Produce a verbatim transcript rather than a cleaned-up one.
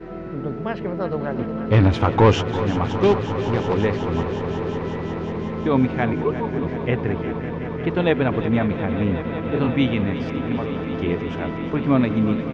Το δοκιμάσει και μετά το βγάλει. Ένας φακός για μαστό για πολλές τιμές. Και ο μηχανικός έτρεχε και τον έπαιρνε από τη μια μηχανή και τον πήγαινε στην κινηματογραφική αίθουσα προκειμένου να γίνει